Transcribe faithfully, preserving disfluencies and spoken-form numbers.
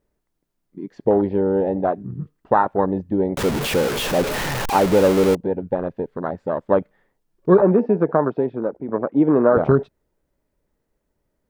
exposure and that mm-hmm. platform is doing for the church. Like, I get a little bit of benefit for myself. Like, well, and this is a conversation that people, even in our yeah. church,